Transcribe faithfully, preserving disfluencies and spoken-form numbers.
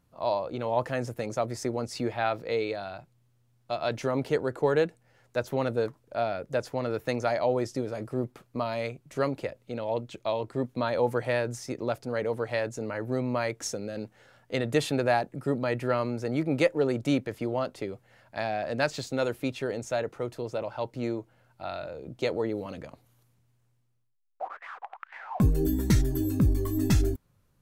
all, you know, all kinds of things. Obviously, once you have a, uh, a drum kit recorded, that's one of the uh, that's one of the things I always do is I group my drum kit. You know, I'll I'll group my overheads, left and right overheads, and my room mics, and then in addition to that, group my drums. And you can get really deep if you want to, uh, and that's just another feature inside of Pro Tools that'll help you uh, get where you want to go.